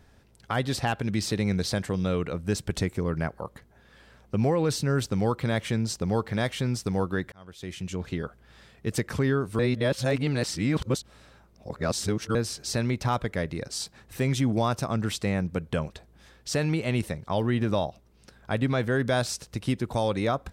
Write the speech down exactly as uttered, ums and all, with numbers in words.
I just happen to be sitting in the central node of this particular network. The more listeners, the more connections, the more connections, the more great conversations you'll hear. It's a clear... Send me topic ideas, things you want to understand but don't. Send me anything. I'll read it all. I do my very best to keep the quality up,